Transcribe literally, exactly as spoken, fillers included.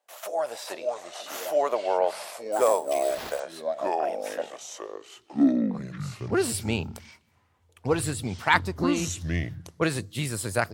for the city, for the, city. For the world. Go, Jesus says. Go, I am sent. What does this mean? What does this mean practically? What does this mean? What is it, Jesus, exactly?